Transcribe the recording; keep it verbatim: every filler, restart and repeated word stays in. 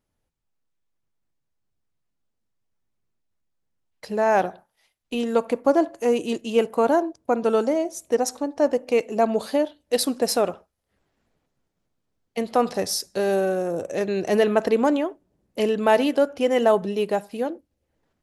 Claro. Y lo que puede, el- eh, y, y el Corán, cuando lo lees, te das cuenta de que la mujer es un tesoro. Entonces, eh, en, en el matrimonio, el marido tiene la obligación